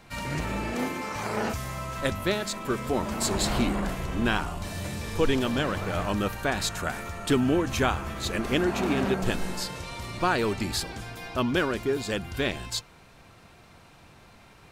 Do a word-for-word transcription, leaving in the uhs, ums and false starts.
Advanced performance is here, now, putting America on the fast track to more jobs and energy independence. Biodiesel, America's advanced